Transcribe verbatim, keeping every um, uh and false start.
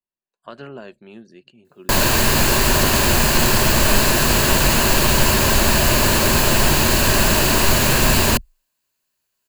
Other live music includes